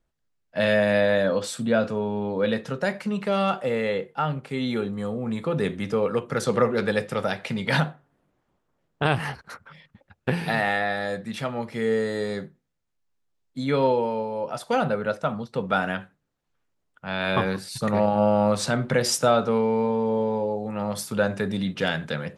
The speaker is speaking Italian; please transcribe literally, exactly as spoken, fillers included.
Eh, ho studiato elettrotecnica e anche io il mio unico debito l'ho preso proprio ad elettrotecnica. Ah. Eh, diciamo che io a scuola andavo in realtà molto bene. Eh, Oh, ok. sono sempre stato uno studente diligente,